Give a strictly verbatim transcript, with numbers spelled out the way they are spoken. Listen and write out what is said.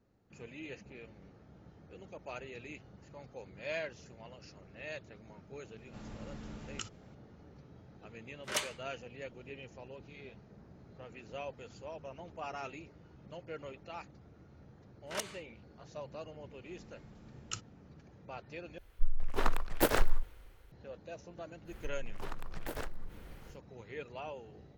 Ali, acho que eu nunca parei ali, acho que é um comércio, uma lanchonete, alguma coisa ali, um restaurante, não sei. A menina do pedágio ali, a guria me falou que para avisar o pessoal, para não parar ali, não pernoitar. Ontem assaltaram o motorista, bateram nele, deu até afundamento de crânio. Socorreram lá o